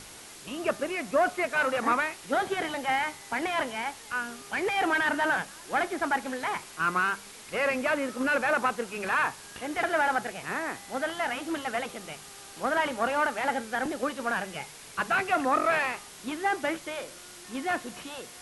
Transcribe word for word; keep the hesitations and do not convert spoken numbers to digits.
நீங்க பெரிய ஜோசியக்காருடைய மகன். ஜோசியர் இல்லங்க, பண்ணையாருங்க. பண்ணையார் மனா இருந்தாலும் உழைச்சு சம்பாதிக்கும்ல. ஆமா, வேற எங்கயாவது இதுக்கு முன்னால வேலை பார்த்திருக்கீங்களா? ரெண்டு இடத்துல வேலை பார்த்திருக்கேன். முதல்ல ரைஸ் மில்ல வேலை செஞ்சேன். முதலாளி முறையோட வேலை கத்து தரம்னு குளிச்சு போனாருங்க. அதாங்க முறை. இதுதான் பெல்ட், இதுதான் சுச்சி,